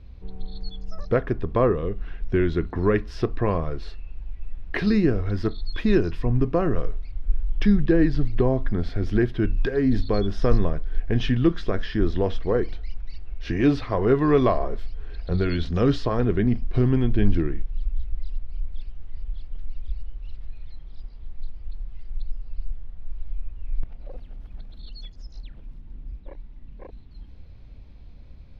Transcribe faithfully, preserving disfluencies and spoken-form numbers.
Back at the burrow, there is a great surprise. Cleo has appeared from the burrow. Two days of darkness has left her dazed by the sunlight, and she looks like she has lost weight. She is, however, alive, and there is no sign of any permanent injury.